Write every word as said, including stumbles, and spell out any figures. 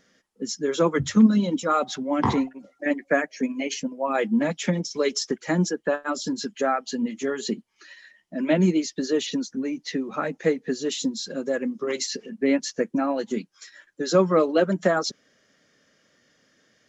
is there's over two million jobs wanting manufacturing nationwide, and that translates to tens of thousands of jobs in New Jersey. And many of these positions lead to high-paid positions uh, that embrace advanced technology. There's over eleven thousand